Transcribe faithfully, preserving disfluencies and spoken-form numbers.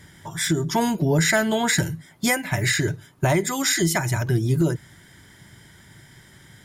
是中国山东省烟台市莱州市下辖的一个